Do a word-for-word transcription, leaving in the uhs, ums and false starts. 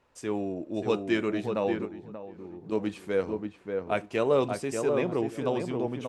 ser o, o roteiro original, o roteiro do, original do, do Homem de Ferro. Homem de Ferro. Aquela, eu não Aquela, sei se você lembra, o finalzinho do Homem de